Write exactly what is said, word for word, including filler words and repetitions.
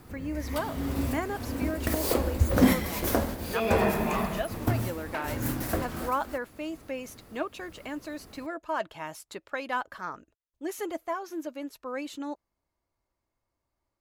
For you as well. Man Up Spiritual Oasis Program. Just regular guys have brought their faith-based No Church Answers Tour podcast to pray dot com. Listen to thousands of inspirational